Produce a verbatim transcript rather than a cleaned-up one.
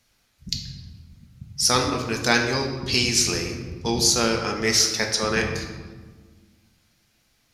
son of Nathaniel Peaslee, also a Miskatonic.